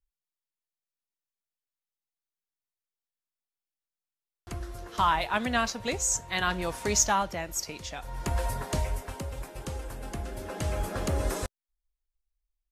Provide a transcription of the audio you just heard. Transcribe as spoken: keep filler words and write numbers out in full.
Hi, I'm Renata Bliss and I'm your freestyle dance teacher.